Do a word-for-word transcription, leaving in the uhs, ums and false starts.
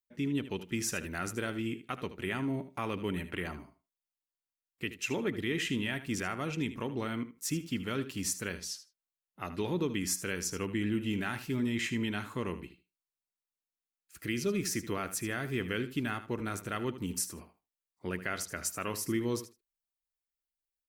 aktívne podpísať na zdraví, a to priamo alebo nepriamo. Keď človek rieši nejaký závažný problém, cíti veľký stres. A dlhodobý stres robí ľudí náchylnejšími na choroby. V krízových situáciách je veľký nápor na zdravotníctvo, lekárska starostlivosť